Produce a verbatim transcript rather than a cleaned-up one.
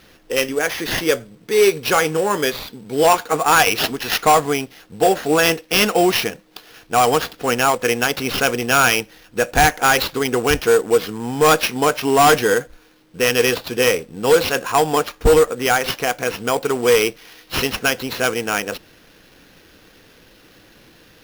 and you actually see a big, ginormous block of ice which is covering both land and ocean. Now, I want to point out that in nineteen seventy-nine, the pack ice during the winter was much, much larger than it is today. Notice that how much polar the ice cap has melted away since nineteen seventy-nine.